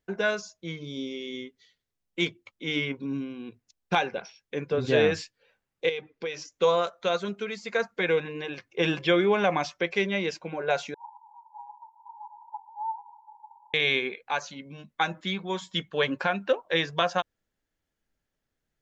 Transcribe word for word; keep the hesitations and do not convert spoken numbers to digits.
Caldas y, y, y um, Caldas. Entonces, yeah. eh, pues toda, todas son turísticas, pero en el, el, yo vivo en la más pequeña y es como la ciudad. Eh, así antiguos tipo Encanto, es basado